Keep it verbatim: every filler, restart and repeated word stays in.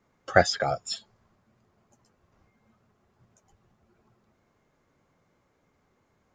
Prescott's.